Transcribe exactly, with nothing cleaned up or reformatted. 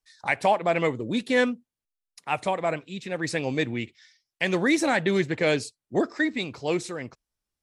I talked about him over the weekend. I've talked about him each and every single midweek. And the reason I do is because we're creeping closer and